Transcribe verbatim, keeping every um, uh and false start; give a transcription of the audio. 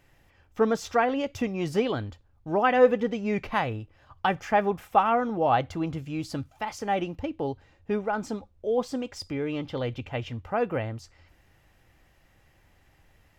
From Australia to New Zealand, right over to the U K, I've travelled far and wide to interview some fascinating people who run some awesome experiential education programs